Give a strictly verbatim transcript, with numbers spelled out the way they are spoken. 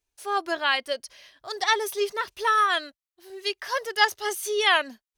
vorbereitet und alles lief nach Plan. Wie konnte das passieren?